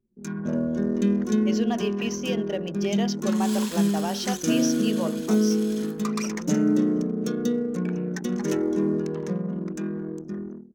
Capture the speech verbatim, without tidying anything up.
És un edifici entre mitgeres format en planta baixa, pis i golfes.